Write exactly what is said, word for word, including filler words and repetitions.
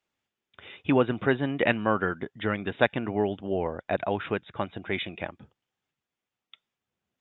He was imprisoned and murdered during the Second World War at Auschwitz concentration camp.